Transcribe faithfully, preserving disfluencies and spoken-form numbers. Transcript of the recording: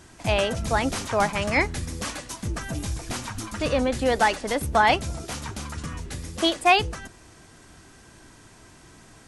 A blank door hanger, the image you would like to display, heat tape,